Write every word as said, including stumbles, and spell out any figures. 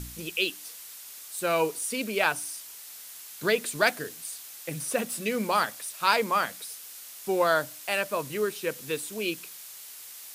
the eight. So C B S breaks records and sets new marks, high marks for N F L viewership this week.